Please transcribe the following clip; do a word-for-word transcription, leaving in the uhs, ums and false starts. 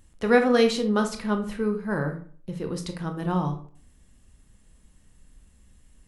The revelation must come through her if it was to come at all.